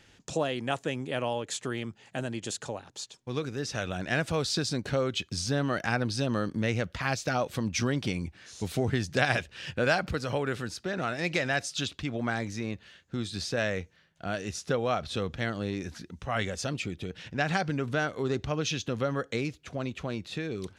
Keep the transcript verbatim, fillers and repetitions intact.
play, nothing at all extreme, and then he just collapsed. Well, look at this headline. N F L assistant coach Zimmer, Adam Zimmer, may have passed out from drinking before his death. Now, that puts a whole different spin on it. And again, that's just People Magazine. Who's to say? Uh, it's still up, so apparently it's probably got some truth to it. And that happened November, or they published this November eighth, twenty twenty-two.